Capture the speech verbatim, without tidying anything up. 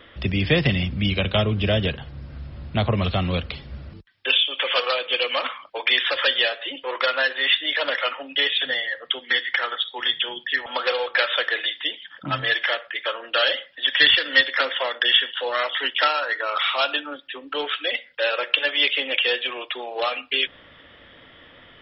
Tibiifeetini biyyi gargaaruu jira jedha. Naakor Malkaan nu erge. Dessuu Tafarraa jedhama. Ogeessa fayyaati. Orgaanaayizeeshinii kana kan hundeessine utuu meedikaal iskuulii jiruuti amma gara waggaa sagaliiti. Ameerikaatti kan hundaa'e. Education Medical Foundation for Africa egaa haalli nuti hundoofne rakkina biyya keenya keessa jiruutu waan beeku.